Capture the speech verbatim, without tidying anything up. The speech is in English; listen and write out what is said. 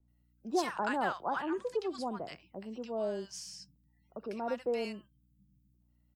Yeah, yeah I know. I, know. I, I don't think, think it was one day. day. I think, I think it was... Okay, it might have been... been